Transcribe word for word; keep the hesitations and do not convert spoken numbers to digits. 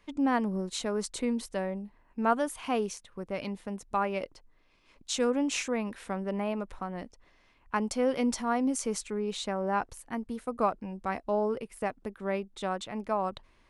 man will show his tombstone, mothers haste with their infants by it, children shrink from the name upon it, until in time his history shall lapse and be forgotten by all except the great Judge and God,